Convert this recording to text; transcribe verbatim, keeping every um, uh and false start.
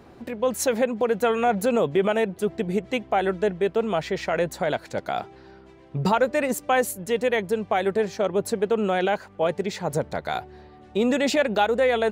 Triple seven পরিচালনার জন্য বিমানের চুক্তিভিত্তিক পাইলটদের বেতন মাসে সাড়ে ছয় লাখ টাকা। ভারতের স্পাইস জেটের একজন পাইলটের সর্বোচ্চ বেতন নয় লাখ পঁয়ত্রিশ হাজার টাকা। ইন্দোনেশিয়ার গারুদা এয়ারলাইন্স